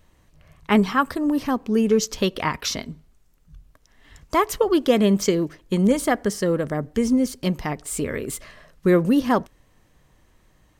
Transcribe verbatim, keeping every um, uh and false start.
And how can we help leaders take action? That's what we get into in this episode of our Business Impact Series, where we help